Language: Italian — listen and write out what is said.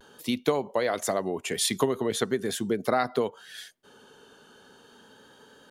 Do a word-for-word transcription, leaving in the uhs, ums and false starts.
Tito poi alza la voce, siccome come sapete è subentrato